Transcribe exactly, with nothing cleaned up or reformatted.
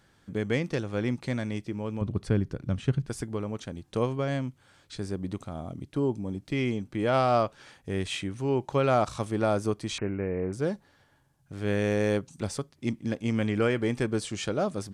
באינטל, אבל אם כן, אני הייתי מאוד מאוד רוצה להמשיך להתעסק בעולמות שאני טוב בהם, שזה בדיוק המיתוג, מוניטין, פי אר, שיווק, כל החבילה הזאת של זה, ולעשות, אם, אם אני לא אהיה באינטל באיזשהו שלב, אז